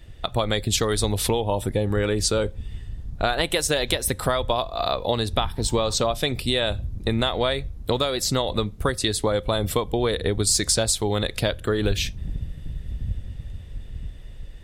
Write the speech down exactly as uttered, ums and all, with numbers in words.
by making sure he's on the floor half the game, really. So uh, and it gets the, it gets the crowd uh, on his back as well. So I think, yeah, in that way, although it's not the prettiest way of playing football, it, it was successful and it kept Grealish